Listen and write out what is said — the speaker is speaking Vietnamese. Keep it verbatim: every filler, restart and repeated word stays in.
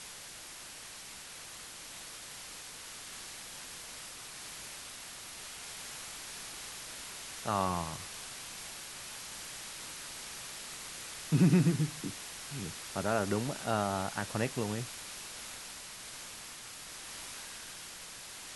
Ờ. Và đó là đúng uh, iconic luôn ấy.